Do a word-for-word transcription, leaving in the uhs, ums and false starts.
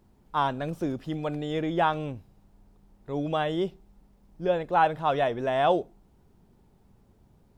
อ่านหนังสือพิมพ์วันนี้หรือยังรู้ไหมเรื่องนี้กลายเป็นข่าวใหญ่ไปแล้ว